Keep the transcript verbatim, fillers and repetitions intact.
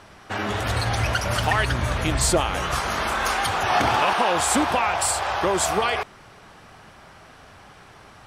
Harden inside. Oh, Zubac goes right.